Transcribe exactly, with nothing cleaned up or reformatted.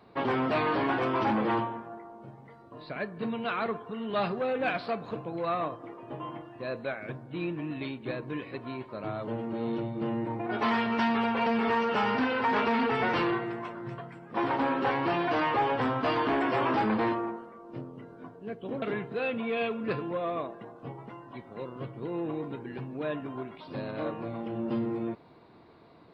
سعد من عرف الله ولا عصب خطوة تابع الدين اللي جاب الحديث راوي. لا تغر الفانية والهوى كيف غرتهم بالموال والكساوي.